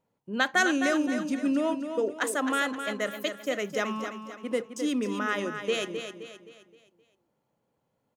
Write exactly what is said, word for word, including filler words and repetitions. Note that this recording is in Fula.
natal lewru jibinooɗu dow asaman e nder feccere jamma ina tiimi maayo deeƴe